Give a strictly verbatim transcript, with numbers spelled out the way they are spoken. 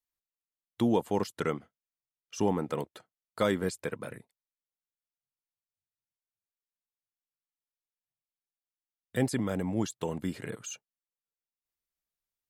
Tuo Forsström, suomentanut Kai Westerberg. Ensimmäinen muisto on vihreys.